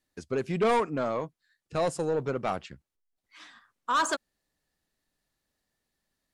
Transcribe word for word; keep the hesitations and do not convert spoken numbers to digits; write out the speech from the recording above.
But if you don't know, tell us a little bit about you. Awesome.